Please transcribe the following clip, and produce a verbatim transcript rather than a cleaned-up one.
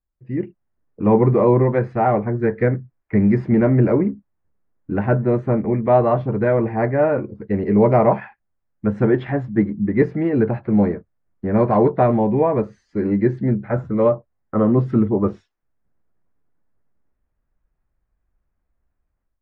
كتير، اللي هو برضو اول ربع ساعه ولا حاجه زي كام كان جسمي نمل قوي، لحد مثلا نقول بعد عشر دقايق ولا حاجه يعني الوجع راح، بس ما بقتش حاسس بج- بجسمي اللي تحت الميه. يعني انا اتعودت على الموضوع، بس الجسم حاسس اللي هو انا النص اللي فوق بس.